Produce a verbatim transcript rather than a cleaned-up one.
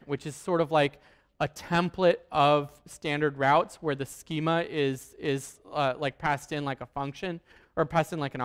which is sort of like a template of standard routes where the schema is, is uh, like passed in like a function or passed in like an